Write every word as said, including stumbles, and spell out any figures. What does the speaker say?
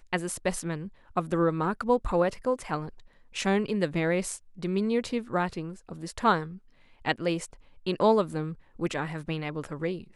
as a specimen of the remarkable poetical talent shown in the various diminutive writings of this time, at least in all of them which I have been able to read.